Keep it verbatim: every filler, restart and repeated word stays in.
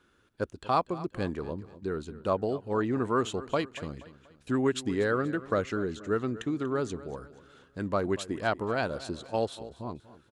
At the top of the pendulum, there is a double or universal pipe joint through which the air under pressure is driven to the reservoir, and by which the apparatus is also hung.